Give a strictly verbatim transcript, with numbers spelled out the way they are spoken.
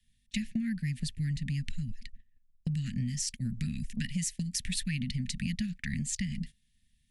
Jeff Margrave was born to be a poet, a botanist, or both, but his folks persuaded him to be a doctor instead.